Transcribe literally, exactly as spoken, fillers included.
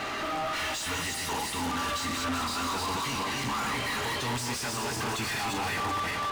Svedectvo o tom, čím sa nám zachovalo Marek, o tom si sa znovu proti chrámu.